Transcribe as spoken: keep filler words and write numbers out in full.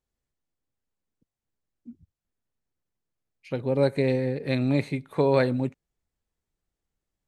Recuerda que en México hay mucho